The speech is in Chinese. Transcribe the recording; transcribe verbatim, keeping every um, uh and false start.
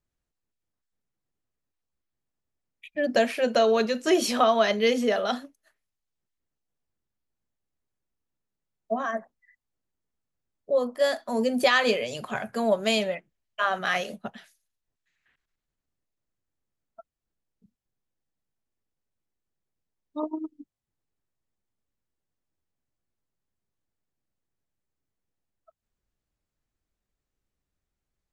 是的，是的，我就最喜欢玩这些了。哇，我跟我跟家里人一块儿，跟我妹妹、爸妈一块儿。哦，